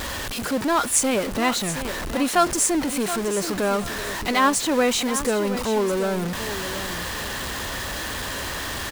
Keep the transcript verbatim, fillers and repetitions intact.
He could not say it better, but he felt a sympathy for the little girl and asked her where she was going all alone.